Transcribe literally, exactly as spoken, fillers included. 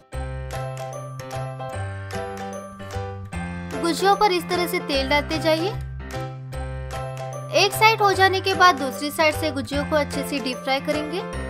गुजिया पर इस तरह से तेल डालते जाइए। एक साइड हो जाने के बाद दूसरी साइड से गुजिया को अच्छे से डीप फ्राई करेंगे।